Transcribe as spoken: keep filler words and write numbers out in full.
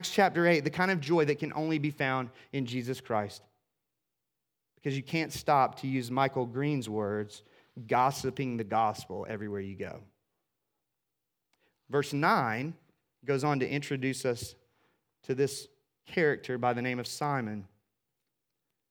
chapter eight, the kind of joy that can only be found in Jesus Christ. Because you can't stop, to use Michael Green's words, gossiping the gospel everywhere you go. Verse nine goes on to introduce us to this character by the name of Simon.